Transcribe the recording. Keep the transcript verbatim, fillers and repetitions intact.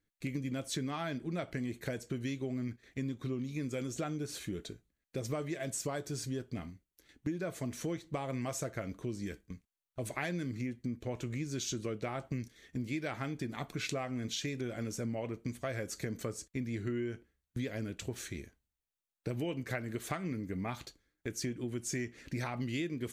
gegen die nationalen Unabhängigkeitsbewegungen in den Kolonien seines Landes führte. Das war wie ein zweites Vietnam. Bilder von furchtbaren Massakern kursierten. Auf einem hielten portugiesische Soldaten in jeder Hand den abgeschlagenen Schädel eines ermordeten Freiheitskämpfers in die Höhe wie eine Trophäe. Da wurden keine Gefangenen gemacht, erzählt O W C, die haben jeden